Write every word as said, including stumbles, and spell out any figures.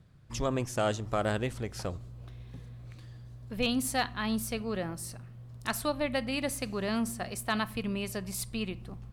Última mensagem para a reflexão. Vença a insegurança. A sua verdadeira segurança está na firmeza de espírito.